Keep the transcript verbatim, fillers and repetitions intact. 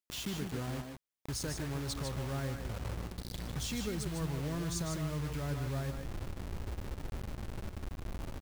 Sheba drive. The second one is called the riot cut. The Sheba is more of a warmer sounding overdrive. The riot